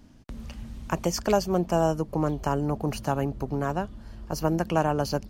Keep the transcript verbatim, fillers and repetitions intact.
Atès que l'esmentada documental no constava impugnada, es van declarar les actuacions